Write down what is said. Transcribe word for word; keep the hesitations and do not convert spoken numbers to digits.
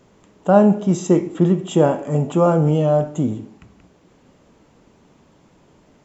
Tan Kee Sek Philip Chia and Chua Mia Tee